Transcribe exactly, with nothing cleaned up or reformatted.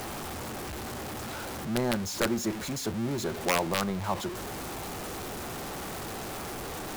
Man studies a piece of music while learning how to